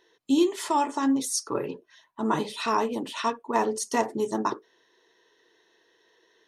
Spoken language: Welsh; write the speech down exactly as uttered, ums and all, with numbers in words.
Un ffordd annisgwyl y mae rhai yn rhagweld defnydd y map